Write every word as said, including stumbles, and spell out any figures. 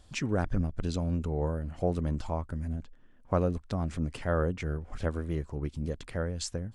Would you wrap him up at his own door and hold him in talk a minute, while I looked on from the carriage or whatever vehicle we can get to carry us there?